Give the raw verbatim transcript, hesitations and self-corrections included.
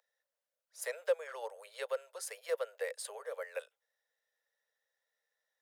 செந்தமிழோர் உய்யவன்பு செய்ய வந்த சோழவள்ளல்.